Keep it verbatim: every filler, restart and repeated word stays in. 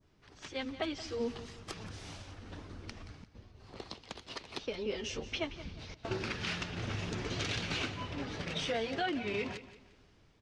先背书。田园薯片。选一个鱼。